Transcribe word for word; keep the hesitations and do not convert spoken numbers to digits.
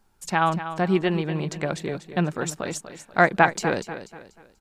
town that he didn't even need to go to in the first place. All right, back to it.